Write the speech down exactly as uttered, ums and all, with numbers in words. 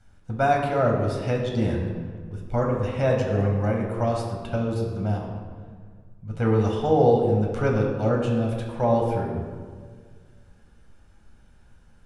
The backyard was hedged in, with part of the hedge growing right across the toes of the mountain, but there was a hole in the privet large enough to crawl through.